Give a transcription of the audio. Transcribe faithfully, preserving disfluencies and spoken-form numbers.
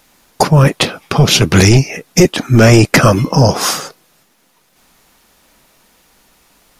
Quite possibly it may come off.